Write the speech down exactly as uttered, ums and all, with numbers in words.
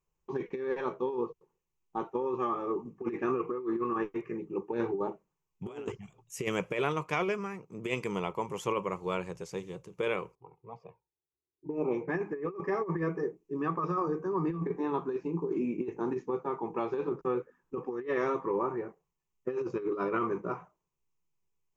hay que ver a todos, a todos a- publicando el juego y uno ahí que ni lo puede jugar. Bueno, yo- si me pelan los cables, man, bien que me la compro solo para jugar G T seis, fíjate, pero bueno, no sé. De repente, yo lo que hago, fíjate, y me ha pasado, yo tengo amigos que tienen la Play cinco y, y están dispuestos a comprarse eso, entonces lo podría llegar a probar ya. Esa es el- la gran ventaja.